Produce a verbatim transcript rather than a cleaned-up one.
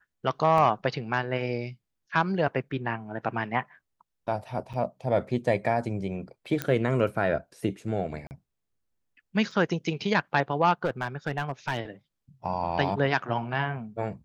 แล้วก็ไปถึงมาเลย์ข้ามเรือไปปีนังอะไรประมาณเนี้ยแต่ถ้าถ้าถ้าแบบพี่ใจกล้าจริงๆพี่เคยนั่งรถไฟแบบสิบชั่วโมงไหมครับไม่เคยจริงๆที่อยากไปเพราะว่าเกิดมาไม่เคยนั่งรถไฟเลยอ๋อแต่เลยอยากลองนั่ง